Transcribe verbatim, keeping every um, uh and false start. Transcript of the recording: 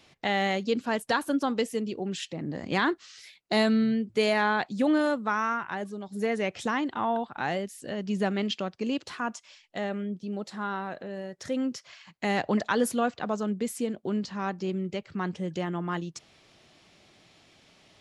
Äh, jedenfalls, das sind so ein bisschen die Umstände, ja. Ähm, der Junge war also noch sehr, sehr klein auch, als äh, dieser Mensch dort gelebt hat. Ähm, die Mutter äh, trinkt äh, und alles läuft aber so ein bisschen unter dem Deckmantel der Normalität.